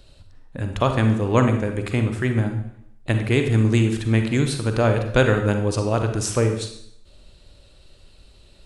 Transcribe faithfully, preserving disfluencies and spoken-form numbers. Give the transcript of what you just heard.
and taught him the learning that became a free man, and gave him leave to make use of a diet better than was allotted the slaves.